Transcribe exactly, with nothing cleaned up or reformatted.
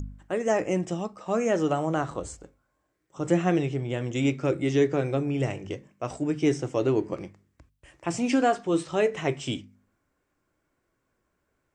ولی در انتها کاری از آدما نخواسته. خاطر همینه که میگم اینجا یه, کار... یه جای کار انگار میلنگه و خوبه که استفاده بکنیم. پس این شد از پست های تکی.